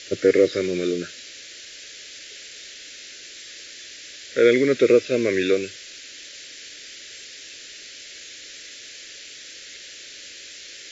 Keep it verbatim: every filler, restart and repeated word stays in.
la terraza mamalona. En alguna terraza mamilona.